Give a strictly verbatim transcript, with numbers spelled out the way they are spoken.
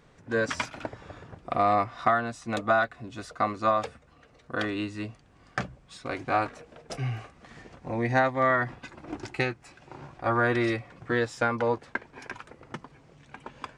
this uh, harness in the back. It just comes off very easy, just like that. Well, we have our kit already pre-assembled.